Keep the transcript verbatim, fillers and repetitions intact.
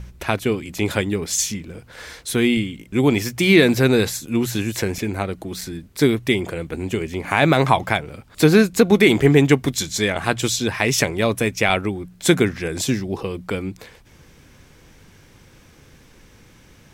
它就已经很有戏了。所以如果你是第一人称的如此去呈现它的故事，这个电影可能本身就已经还蛮好看了。只是这部电影偏偏就不止这样，它就是还想要再加入这个人是如何跟